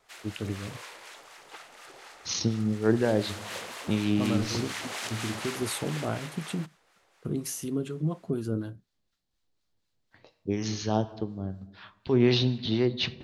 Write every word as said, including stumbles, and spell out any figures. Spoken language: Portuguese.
Eu tô ligado. Sim, é verdade. Ah, E mas aquilo, aquilo quer dizer só um marketing por em cima de alguma coisa, né? exato, mano. Pô, e hoje em dia, tipo,